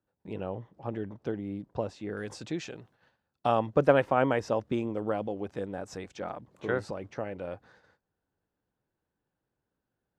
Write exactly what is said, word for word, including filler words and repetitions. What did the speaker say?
you know, one hundred thirty plus year institution. Um, but then I find myself being the rebel within that safe job. Sure. Who's like trying to